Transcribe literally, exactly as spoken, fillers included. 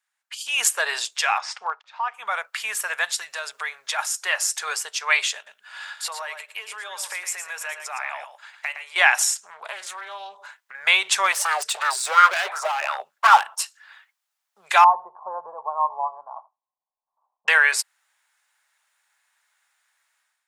peace that is just. We're talking about a peace that eventually does bring justice to a situation. So, so like, like Israel's facing this exile, and yes, Israel made choices to deserve exile, but God declared that it went on long enough. There is